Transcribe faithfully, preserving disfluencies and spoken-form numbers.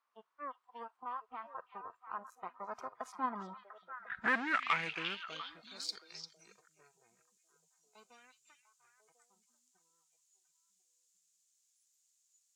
On speculative astronomy. Maybe either by Professor Angry or by